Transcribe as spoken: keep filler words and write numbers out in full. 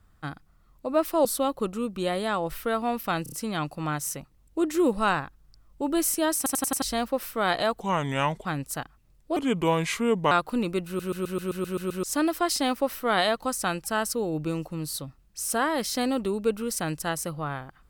a, wobɛfa wo so akoduru beae a wɔfrɛ hɔ Mfantinyankoma ase. Woduru hɔ a, wobesi asan foforo a ɛkɔ anwea nkwanta. Wode dɔnhwere baako ne beduru sanefa hyɛn foforo a ɛkɔ Santase wɔ wo benkum so. Saa ɛhyɛn no de wobeduru Santase hɔ a,